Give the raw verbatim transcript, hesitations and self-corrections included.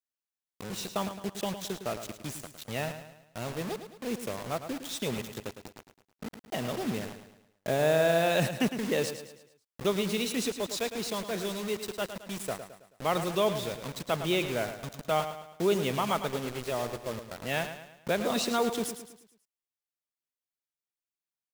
Oni się tam uczą czytać i pisać, nie? A ja mówię, no, no i co? No ty już nie umiesz czytać. Nie, no umiem. Eee, wiesz, dowiedzieliśmy się po trzech miesiącach, że on umie czytać i pisać. Bardzo dobrze. On czyta biegle, on czyta płynnie. Mama tego nie wiedziała do końca, nie? Bo jakby on się nauczył